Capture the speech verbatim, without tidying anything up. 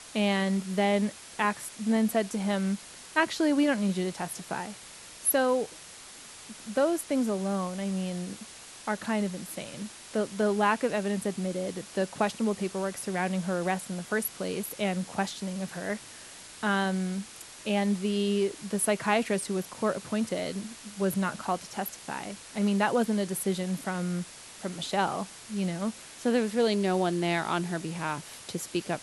and then asked, and then said to him, actually, we don't need you to testify. So those things alone, I mean, are kind of insane. The the lack of evidence admitted, the questionable paperwork surrounding her arrest in the first place and questioning of her, um, and the the psychiatrist who was court appointed was not called to testify. I mean, that wasn't a decision from from Michelle, you know? So there was really no one there on her behalf to speak up